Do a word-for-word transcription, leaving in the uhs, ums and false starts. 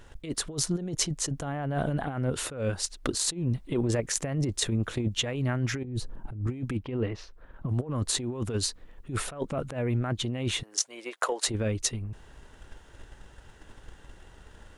It was limited to Diana and Anne at first, but soon it was extended to include Jane Andrews and Ruby Gillis, and one or two others who felt that their imaginations needed cultivating.